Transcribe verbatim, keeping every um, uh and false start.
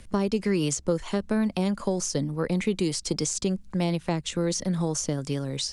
By degrees, both Hepburn and Colson were introduced to distinct manufacturers and wholesale dealers.